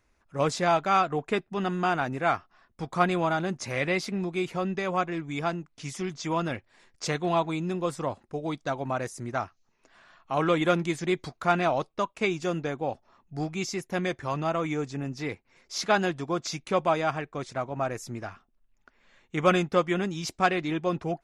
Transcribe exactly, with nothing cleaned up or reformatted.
러시아가 로켓뿐만 아니라 북한이 원하는 재래식 무기 현대화를 위한 기술 지원을 제공하고 있는 것으로 보고 있다고 말했습니다. 아울러 이런 기술이 북한에 어떻게 이전되고 무기 시스템의 변화로 이어지는지 시간을 두고 지켜봐야 할 것이라고 말했습니다. 이번 인터뷰는 이십팔 일 일본 도쿄